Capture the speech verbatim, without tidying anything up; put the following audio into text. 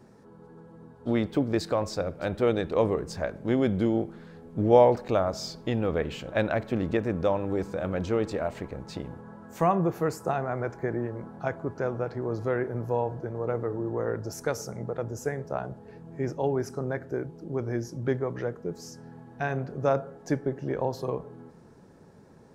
We took this concept and turned it over its head. We would do world-class innovation and actually get it done with a majority African team. From the first time I met Karim, I could tell that he was very involved in whatever we were discussing, but at the same time, he's always connected with his big objectives, and that typically also